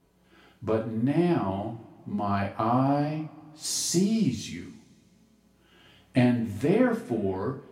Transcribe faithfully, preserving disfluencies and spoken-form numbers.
But now my eye sees you, and therefore